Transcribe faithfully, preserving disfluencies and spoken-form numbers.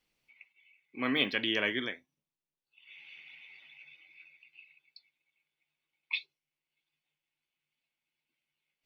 มันไม่เห็นจะดีอะไรขึ้นเลย